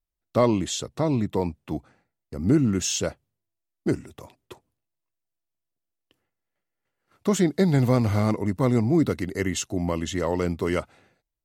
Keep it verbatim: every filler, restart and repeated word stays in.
Tallissa tallitonttu ja myllyssä myllytonttu. Tosin ennen vanhaan oli paljon muitakin eriskummallisia olentoja,